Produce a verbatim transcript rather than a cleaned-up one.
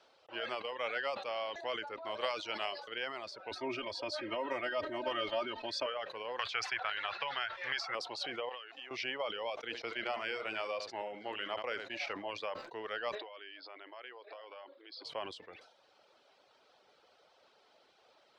Jedna dobra regata, kvalitetno odrađena, vrijeme nas je poslužilo sasvim dobro, regatni odbor je odradio posao jako dobro, čestitam i na tome. Mislim da smo svi dobro i uživali ova tri četiri dana jedrenja, da smo mogli napraviti više možda koju regatu, ali i zanemarivo, tako da mislim stvarno super.